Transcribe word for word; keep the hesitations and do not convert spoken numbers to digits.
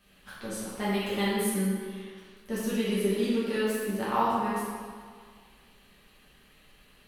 Achtest auf deine Grenzen, dass du dir diese Liebe gibst, diese Aufmerksamkeit.